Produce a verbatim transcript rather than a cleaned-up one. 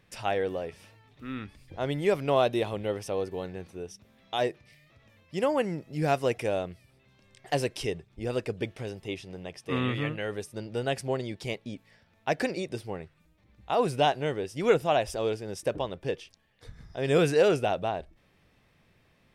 entire life. Mm. I mean, you have no idea how nervous I was going into this. I, you know when you have like um, as a kid, you have like a big presentation the next day, mm-hmm. and you're nervous. Then the next morning you can't eat. I couldn't eat this morning. I was that nervous. You would have thought I, I was going to step on the pitch. I mean, it was it was that bad.